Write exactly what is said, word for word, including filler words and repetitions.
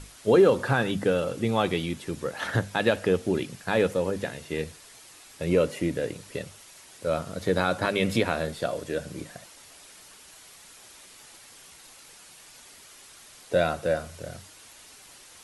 我有看一个另外一个 YouTuber， 他叫哥布林，他有时候会讲一些很有趣的影片，对吧？而且他他年纪还很小，我觉得很厉害。对啊，对啊，对啊。